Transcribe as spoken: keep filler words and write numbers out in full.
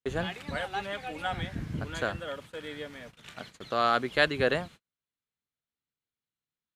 पूना में। अच्छा, अंदर हड़पसर एरिया में। अच्छा, तो अभी क्या दिखा रहे हैं?